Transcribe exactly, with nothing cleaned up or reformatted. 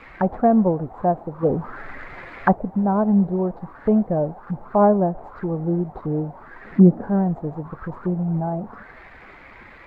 I trembled excessively. I could not endure to think of, and far less to allude to, the occurrences of the preceding night.